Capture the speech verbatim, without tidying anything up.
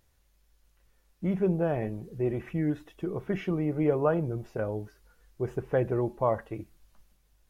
Even then, they refused to officially realign themselves with the Federal Party.